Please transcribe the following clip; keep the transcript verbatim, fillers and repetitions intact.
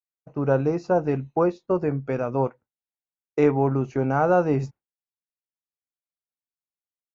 naturaleza del puesto de emperador, evolucionada desde